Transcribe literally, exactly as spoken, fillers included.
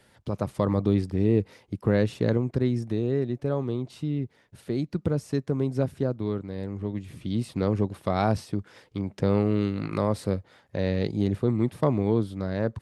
plataforma dois D, e Crash era um três D literalmente feito para ser também desafiador, né? Era um jogo difícil, não é um jogo fácil, então, nossa, é, e ele foi muito famoso na época.